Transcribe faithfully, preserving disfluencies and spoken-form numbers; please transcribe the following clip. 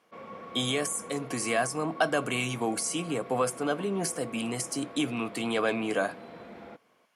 Я с энтузиазмом одобряю его усилия по восстановлению стабильности и внутреннего мира.